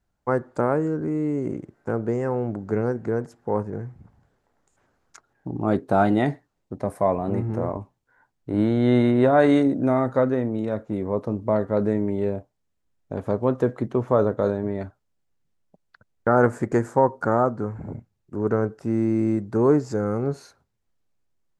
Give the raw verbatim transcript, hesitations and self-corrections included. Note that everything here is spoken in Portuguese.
Muay Thai, ele também é um grande, grande esporte, né? Muay Thai, né? Tu tá falando e Uhum. tal. E aí, na academia aqui, voltando pra academia, é, faz quanto tempo que tu faz academia? Cara, eu fiquei focado durante dois anos.